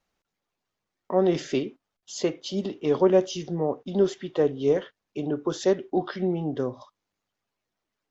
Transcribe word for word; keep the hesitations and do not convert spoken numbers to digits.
En effet, cette île est relativement inhospitalière et ne possède aucune mine d'or.